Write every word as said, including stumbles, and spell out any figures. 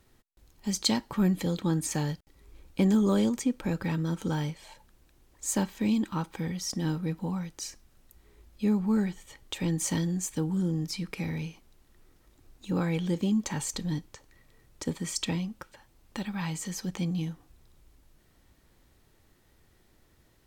As Jack Kornfield once said, in the loyalty program of life, suffering offers no rewards. Your worth transcends the wounds you carry. You are a living testament to the strength that arises within you.